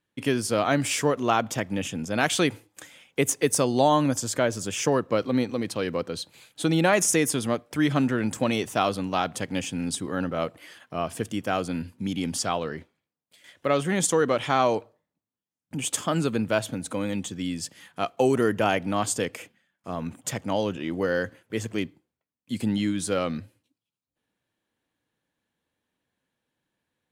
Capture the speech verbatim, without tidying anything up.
because uh, I'm short lab technicians, and actually, it's it's a long that's disguised as a short. But let me let me tell you about this. So in the United States, there's about three hundred twenty-eight thousand lab technicians who earn about uh, fifty thousand medium salary. But I was reading a story about how there's tons of investments going into these uh, odor diagnostic um, technology, where basically you can use um,